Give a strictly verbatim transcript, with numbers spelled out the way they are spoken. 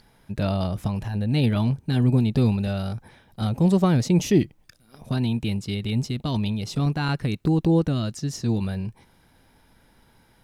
的访谈的内容。那如果你对我们的呃工作坊有兴趣，欢迎点击连结报名，也希望大家可以多多的支持我们。